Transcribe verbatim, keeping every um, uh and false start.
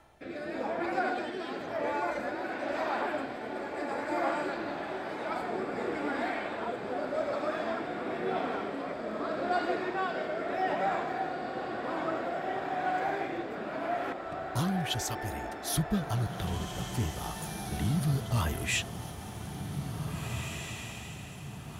ආයුෂ සපිරි සුප අලුත් අවුරුද්දක් වේවා. ලීව ආයුෂ්.